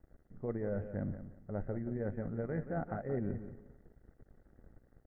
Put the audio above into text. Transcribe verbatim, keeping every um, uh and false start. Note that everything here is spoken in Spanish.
misericordia de Hashem, a la sabiduría de Hashem. Le reza a él.